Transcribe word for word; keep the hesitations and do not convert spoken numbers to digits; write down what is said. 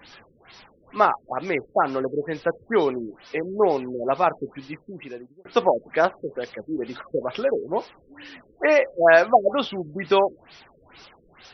ma a me stanno le presentazioni e non la parte più difficile di questo podcast, cioè capire di cosa parleremo, e eh, vado subito